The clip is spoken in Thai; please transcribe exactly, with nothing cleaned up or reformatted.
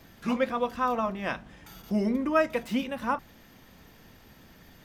รู้ไหมครับว่าข้าวเราเนี่ยหุงด้วยกะทินะครับ